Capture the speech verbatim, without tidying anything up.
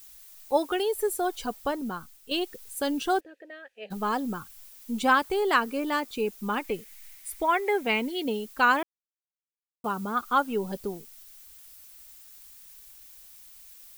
ઓગણીસસો છપ્પનમાં એક સંશોધકના અહેવાલમાં જાતે લાગેલા ચેપ માટે સ્પોન્ડવેનીને કારણ આપવામાં આવ્યું હતું.